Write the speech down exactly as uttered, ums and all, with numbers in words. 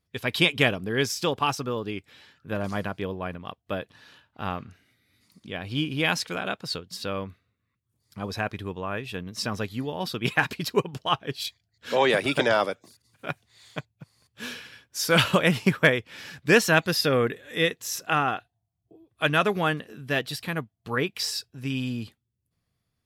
if I can't get him, there is still a possibility that I might not be able to line him up. But um, yeah, he, he asked for that episode. So I was happy to oblige. And it sounds like you will also be happy to oblige. Oh, yeah, he can have it. So anyway, this episode, it's uh, another one that just kind of breaks the